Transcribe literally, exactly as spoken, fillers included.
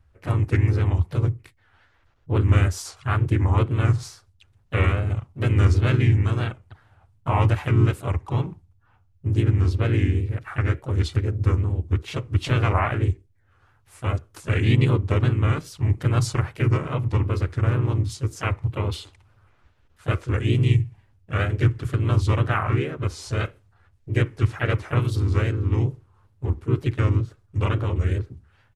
اكاونتنج زي ما قلت لك، والماس عندي مواد ماس. آه بالنسبة لي إن أنا أقعد أحل في أرقام، دي بالنسبة لي حاجة كويسة جدا وبتشغل عقلي. فتلاقيني قدام الماس ممكن أسرح كده أفضل بذاكرها لمدة ست ساعات متواصل. فتلاقيني آه، جبت في الماس درجة عالية، بس آه، جبت في حاجات حفظ زي اللو والبروتيكال درجة قليلة.